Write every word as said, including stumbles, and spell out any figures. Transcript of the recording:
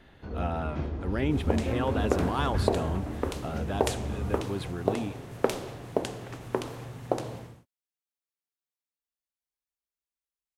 uh, arrangement hailed as a milestone. Uh, that's that was released.